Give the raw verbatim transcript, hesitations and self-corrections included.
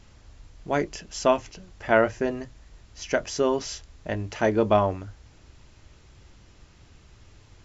White Soft Paraffin, Strepsils and Tigerbalm